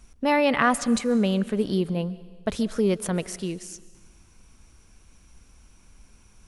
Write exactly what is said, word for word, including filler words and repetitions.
Marian asked him to remain for the evening, but he pleaded some excuse.